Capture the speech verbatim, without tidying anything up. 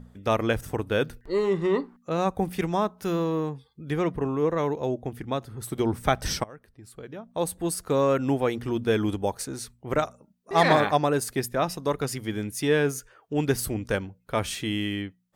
dar Left four Dead. Uh-huh. A confirmat, uh, developerul lor au, au confirmat, studioul Fat Shark din Suedia, au spus că nu va include loot boxes. Vrea, yeah. am, am ales chestia asta doar ca să evidențiez unde suntem ca și